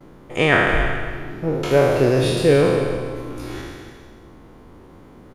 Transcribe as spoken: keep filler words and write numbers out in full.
And we'll go to this too.